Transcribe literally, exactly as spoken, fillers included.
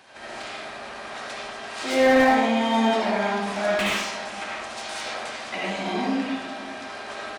Here and around front. And